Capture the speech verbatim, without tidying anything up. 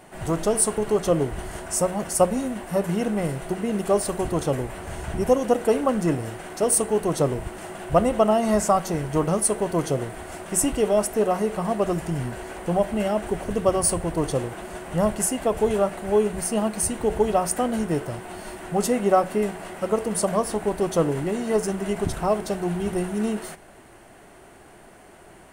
जो चल सको तो चलो, सब सभी है भीड़ में, तुम भी निकल सको तो चलो। इधर उधर कई मंजिल है, चल सको तो चलो। बने बनाए हैं सांचे, जो ढल सको तो चलो। किसी के वास्ते राहें कहाँ बदलती हैं, तुम अपने आप को खुद बदल सको तो चलो। यहाँ किसी का कोई कोई यहाँ किसी को कोई रास्ता नहीं देता, मुझे गिरा के अगर तुम संभल सको तो चलो। यही है ज़िंदगी, कुछ खाब चंद उम्मीद है, इन्हीं